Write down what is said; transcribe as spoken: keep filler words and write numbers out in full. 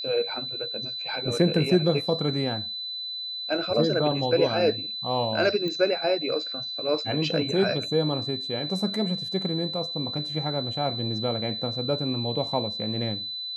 آه، الحمد لله تمام. في حاجة بس ولا انت ايه نسيت بقى في عندك؟ الفتره دي يعني. انا خلاص، نسيت انا بقى بالنسبة لي الموضوع يعني. عادي. انا اه. بالنسبة لي عادي اصلا، خلاص انا يعني مش انت اي نسيت حاجة. بس هي ما نسيتش، يعني انت اصلا كده مش هتفتكر ان انت اصلا ما كانش في حاجه مشاعر بالنسبه لك، يعني انت ما صدقت ان الموضوع خلص يعني نام.